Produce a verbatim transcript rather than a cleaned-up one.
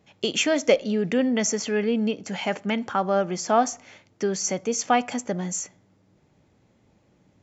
It shows that you don't necessarily need to have manpower resource to satisfy customers.